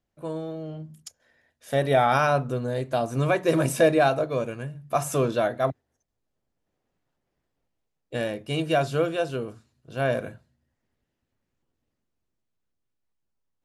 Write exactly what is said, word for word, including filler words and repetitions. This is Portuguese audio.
Com feriado, né, e tal. E não vai ter mais feriado agora, né? Passou já, acabou. É, quem viajou, viajou. Já era.